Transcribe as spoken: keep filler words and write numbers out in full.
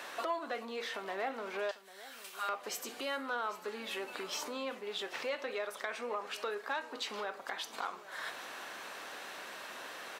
Потом в дальнейшем, наверное, уже постепенно, ближе к весне, ближе к лету, я расскажу вам, что и как, почему я пока что там